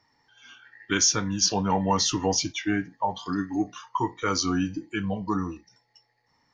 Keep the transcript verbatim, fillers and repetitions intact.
Les Samis sont néanmoins souvent situés entre le groupe caucasoïde et mongoloïde.